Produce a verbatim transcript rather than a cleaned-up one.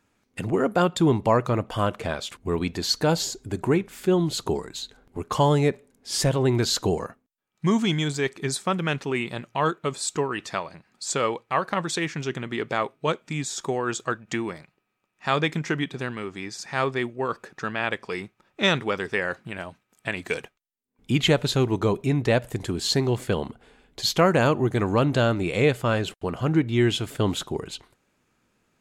And we're about to embark on a podcast where we discuss the great film scores. We're calling it Settling the Score. Movie music is fundamentally an art of storytelling, so our conversations are going to be about what these scores are doing, how they contribute to their movies, how they work dramatically, and whether they're, you know, any good. Each episode will go in-depth into a single film. To start out, we're going to run down the A F I's one hundred years of film scores.